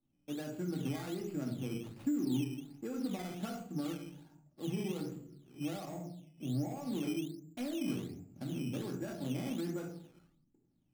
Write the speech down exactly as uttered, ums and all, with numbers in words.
And that's in the July issue on page two. It was about a customer who was, well, wrongly angry. I mean, they were definitely angry, but